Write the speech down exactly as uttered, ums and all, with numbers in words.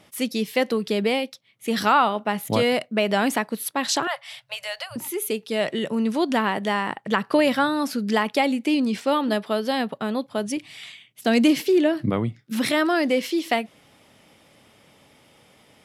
tu sais, qui est faite au Québec, c'est rare parce ouais. que, ben d'un, ça coûte super cher. Mais de deux aussi, c'est qu'au niveau de la, de, la, de la cohérence ou de la qualité uniforme d'un produit à un, un autre produit, c'est un défi, là. Ben oui. Vraiment un défi. Fait